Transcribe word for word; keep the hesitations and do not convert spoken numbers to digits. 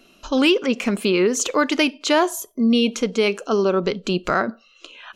completely confused, or do they just need to dig a little bit deeper?